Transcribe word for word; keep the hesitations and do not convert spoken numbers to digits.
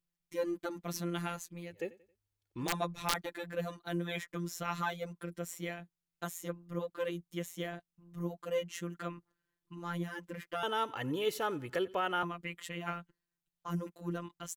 अत्यन्तं प्रसन्नः अस्मि यत् मम भाटकगृहम् अन्वेष्टुं साहाय्यं कृतस्य अस्य ब्रोकर् इत्यस्य ब्रोकरेज् शुल्कं मया दृष्टानाम् अन्येषां विकल्पानाम् अपेक्षया अनुकूलम् अस्ति।